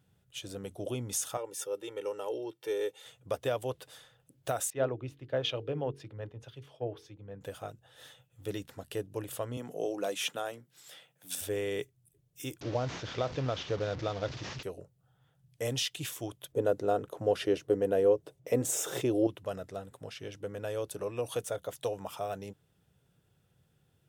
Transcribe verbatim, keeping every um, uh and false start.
שזה מגורים, מסחר, משרדים, מלונאות, בתי אבות, תעשייה, לוגיסטיקה, יש הרבה מאוד סיגמנטים, צריך לבחור סיגמנט אחד, ולהתמקד בו לפעמים, או אולי שניים, וואנס החלטתם להשקיע בנדל"ן, רק תזכרו. אין שקיפות בנדל"ן כמו שיש במניות, אין סחירות בנדל"ן כמו שיש במניות, זה לא לוחץ על כפתור ומחר אני